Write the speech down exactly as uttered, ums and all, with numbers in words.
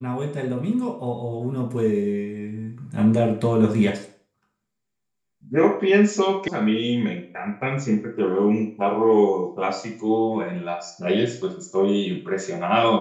una vuelta el domingo o, o uno puede andar todos los días? Yo pienso que a mí me encantan, siempre que veo un carro clásico en las calles, pues estoy impresionado.